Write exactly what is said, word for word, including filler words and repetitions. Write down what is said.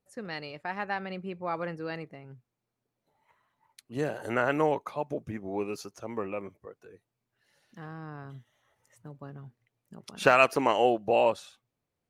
Too many. If I had that many people, I wouldn't do anything. Yeah, and I know a couple people with a September eleventh birthday. Ah, it's no bueno. No bueno. Shout out to my old boss.